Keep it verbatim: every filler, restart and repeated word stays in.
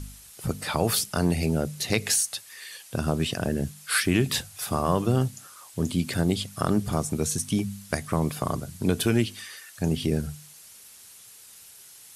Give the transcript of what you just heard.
Verkaufsanhänger Text. Da habe ich eine Schildfarbe und die kann ich anpassen. Das ist die Background-Farbe. Und natürlich kann ich hier